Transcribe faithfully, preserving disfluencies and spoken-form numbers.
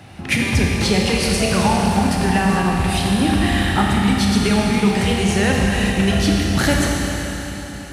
Culte qui accueille sous ses grandes voûtes de l'art à n'en plus finir, un public qui déambule au gré des heures, une équipe prête